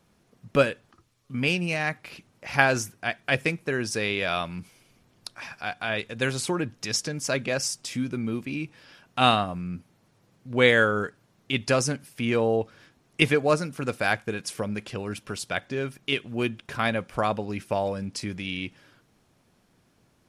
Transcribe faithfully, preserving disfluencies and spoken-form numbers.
but Maniac has, I, I think there's a, um, I, I, there's a sort of distance, I guess, to the movie, um, where it doesn't feel, if it wasn't for the fact that it's from the killer's perspective, it would kind of probably fall into the,